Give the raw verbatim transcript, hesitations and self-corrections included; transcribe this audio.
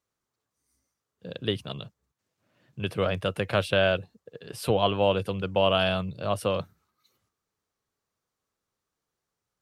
eh, liknande. Nu tror jag inte att det kanske är så allvarligt om det bara är en, alltså